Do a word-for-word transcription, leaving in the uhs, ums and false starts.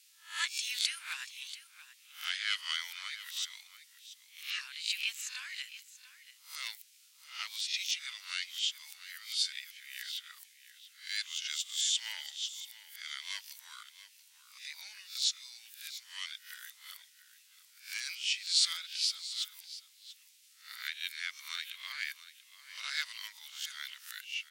What do you do, Rodney? I have my own language school. How did you get started? Well, I was teaching at a language school here in the city a few years ago. It was just a small school, and I loved the word. But the owner of the school didn't run it very well. Then she decided to sell the school. I didn't have the money to buy it, but I have an uncle who's kind of rich.